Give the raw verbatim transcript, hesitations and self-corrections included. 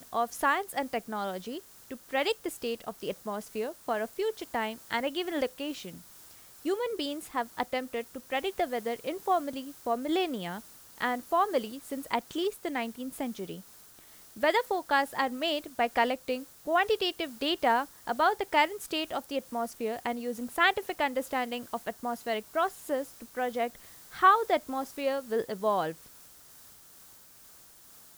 of science and technology to predict the state of the atmosphere for a future time and a given location. Human beings have attempted to predict the weather informally for millennia and formally since at least the nineteenth century. Weather forecasts are made by collecting quantitative data about the current state of the atmosphere and using scientific understanding of atmospheric processes to project how the atmosphere will evolve.